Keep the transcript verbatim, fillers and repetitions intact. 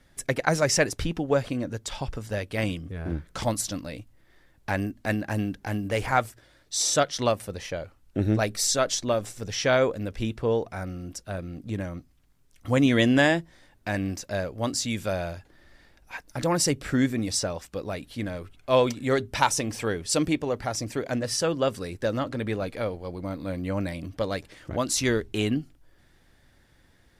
as I said, it's people working at the top of their game yeah. constantly, and and and and they have such love for the show, mm-hmm. like such love for the show and the people, and um, you know, when you're in there, and uh, once you've. Uh, I don't want to say proven yourself, but like, you know, oh, you're passing through. Some people are passing through, and they're so lovely. They're not going to be like, oh, well, we won't learn your name. But like, right. once you're in,